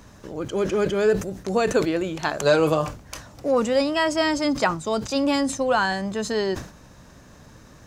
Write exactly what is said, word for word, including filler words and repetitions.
我我我觉得不不会特别厉害。来，罗芳，我觉得应该现在先讲说，今天突然就是